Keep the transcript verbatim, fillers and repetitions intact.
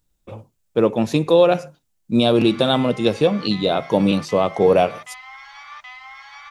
pero con cinco horas me habilitan la monetización y ya comienzo a cobrar.